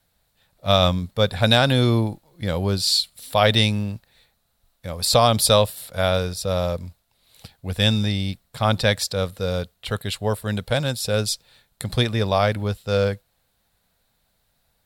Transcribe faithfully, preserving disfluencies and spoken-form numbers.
Um, but Hananu, you know, was fighting, you know, saw himself as um, within the context of the Turkish War for Independence as completely allied with the